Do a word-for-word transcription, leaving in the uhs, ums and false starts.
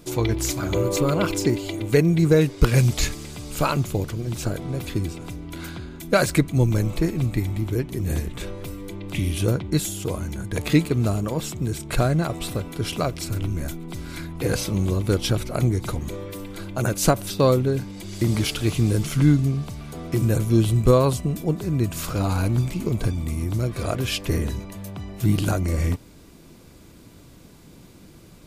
Folge zweihundertzweiundachtzig. Wenn die Welt brennt. Verantwortung in Zeiten der Krise. Ja, es gibt Momente, in denen die Welt innehält. Dieser ist so einer. Der Krieg im Nahen Osten ist keine abstrakte Schlagzeile mehr. Er ist in unserer Wirtschaft angekommen. An der Zapfsäule, in gestrichenen Flügen, in nervösen Börsen und in den Fragen, die Unternehmer gerade stellen. Wie lange hält